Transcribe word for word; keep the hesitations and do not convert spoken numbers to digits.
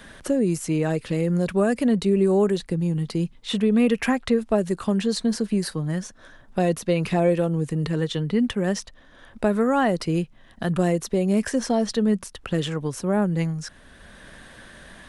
So you see, I claim that work in a duly ordered community should be made attractive by the consciousness of usefulness, by its being carried on with intelligent interest, by variety, and by its being exercised amidst pleasurable surroundings.